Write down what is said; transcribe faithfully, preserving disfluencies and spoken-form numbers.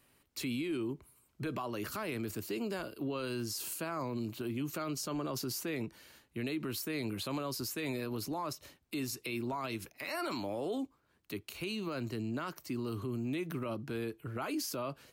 to you, B'balei Chayim, if the thing that was found, you found someone else's thing, your neighbor's thing, or someone else's thing that was lost, is a live animal, Dekevan denakti lehu nigra b'raisa,